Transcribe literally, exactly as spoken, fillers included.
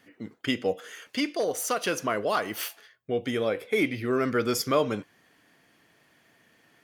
people. People such as my wife will be like, hey, do you remember this moment?